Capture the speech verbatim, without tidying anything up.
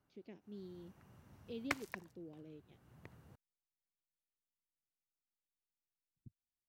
ทริกอะมีเอเลี่ยนอยู่พันตัวอะไรอย่างเงี้ย